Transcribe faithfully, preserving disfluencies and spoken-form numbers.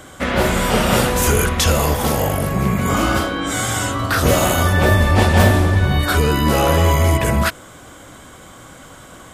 Fütterung, kranke Leiden.